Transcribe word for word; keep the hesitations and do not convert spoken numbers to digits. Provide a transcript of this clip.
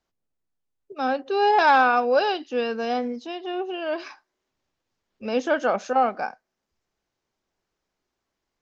啊，对啊，我也觉得呀，你这就是没事儿找事儿干。